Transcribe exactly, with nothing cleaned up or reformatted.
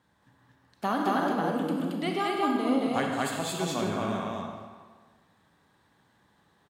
나한테 나한테 말 그렇게 못되게 할 건데. 아니, 아니 사실은 말이야.